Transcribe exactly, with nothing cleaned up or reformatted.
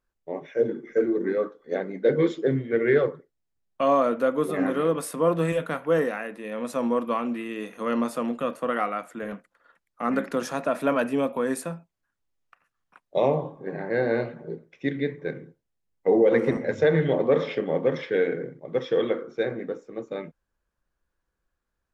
اه، حلو حلو الرياضة، يعني ده جزء من الرياضة. اه ده جزء من الرياضة، يعني بس برضه هي كهواية عادي يعني. مثلا برضه عندي هواية، مثلا ممكن اتفرج على افلام. عندك ترشيحات افلام قديمة كويسة؟ اه يعني كتير جدا. هو لكن مهم. اسامي ما اقدرش ما اقدرش ما اقدرش اقول لك اسامي، بس مثلا